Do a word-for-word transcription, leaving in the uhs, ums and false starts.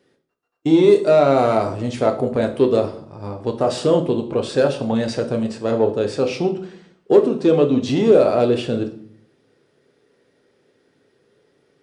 E a, a gente vai acompanhar toda a votação, todo o processo. Amanhã certamente você vai voltar a esse assunto. Outro tema do dia, Alexandre,